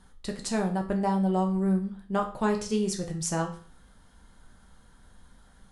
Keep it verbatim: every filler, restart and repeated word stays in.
took a turn up and down the long room, not quite at ease with himself.